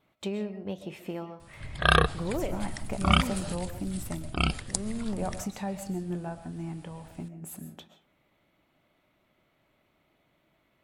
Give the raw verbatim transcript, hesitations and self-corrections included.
do make you feel good. It's like getting those endorphins in. Mm. The oxytocin and the love and the endorphins and